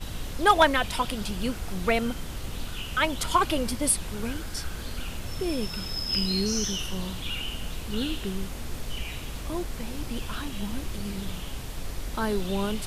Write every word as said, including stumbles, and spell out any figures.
No, I'm not talking to you, Grim. I'm talking to this great, big, beautiful Ruby. Oh, baby, I want you. I want